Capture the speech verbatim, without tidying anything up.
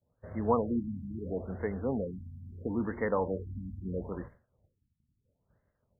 You want to leave these variables and things in them to lubricate all this and make everything.